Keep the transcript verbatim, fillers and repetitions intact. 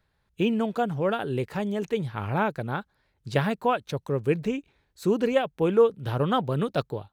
ᱤᱧ ᱱᱚᱝᱠᱟᱱ ᱦᱚᱲᱟᱜ ᱞᱮᱠᱷᱟ ᱧᱮᱞᱛᱮᱧ ᱦᱟᱦᱟᱲᱟ ᱟᱠᱟᱱᱟ ᱡᱟᱦᱟᱸᱭ ᱠᱚᱣᱟᱜ ᱪᱚᱠᱨᱚᱵᱨᱤᱫᱽᱫᱷᱤ ᱥᱩᱫᱽ ᱨᱮᱭᱟᱜ ᱯᱳᱭᱞᱳ ᱫᱷᱟᱨᱚᱱᱟ ᱵᱟᱹᱱᱩᱜ ᱛᱟᱠᱚᱣᱟ ᱾